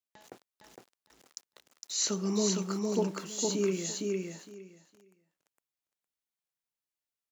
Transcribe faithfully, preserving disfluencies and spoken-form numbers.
соломоник корпус сирия